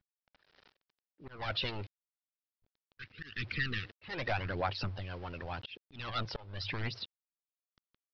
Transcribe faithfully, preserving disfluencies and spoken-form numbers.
we're watching. I kind of kind of got her to watch something I wanted to watch. You know, Unsolved Mysteries.